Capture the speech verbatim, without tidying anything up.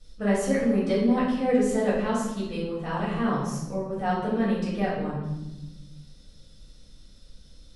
but I certainly did not care to set up housekeeping without a house or without the money to get one.